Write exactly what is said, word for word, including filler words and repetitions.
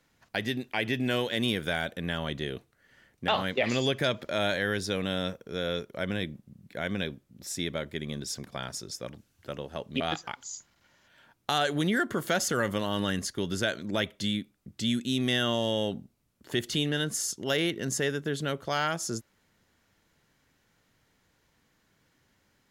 I didn't I didn't know any of that, and now I do. Now oh, I'm, yes. I'm going to look up uh, Arizona. Uh, I'm going to I'm going to see about getting into some classes. That'll that'll help me. Uh, uh, when you're a professor of an online school, does that like do you do you email fifteen minutes late and say that there's no class? Is